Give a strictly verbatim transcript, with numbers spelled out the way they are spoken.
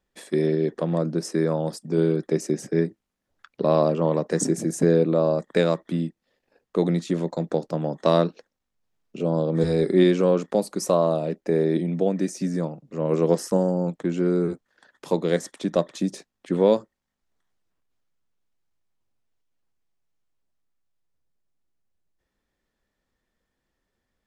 Je fais pas mal de séances de T C C. La, genre, la T C C, c'est la thérapie cognitivo-comportementale. Genre, mais, et genre, je pense que ça a été une bonne décision. Genre, je ressens que je progresse petit à petit, tu vois?